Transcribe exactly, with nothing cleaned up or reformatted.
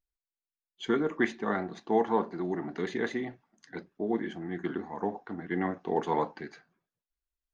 Söderqvisti ajendas toorsalateid uurima tõsiasi, et poodides on müügil üha rohkem erinevaid toorsalateid.